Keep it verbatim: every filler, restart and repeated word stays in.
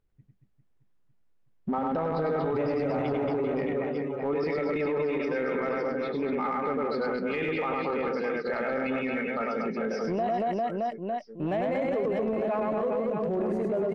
मानता हूँ सर, थोड़ी सी थोड़ी सी गलती हो गई सर, बस इसके लिए माफ कर दो सर, ले लो पाँच सौ रुपये सर, ज्यादा नहीं है मेरे पास। नहीं नहीं नहीं नहीं नहीं, तो तुम एक काम करो, थोड़ी सी गलती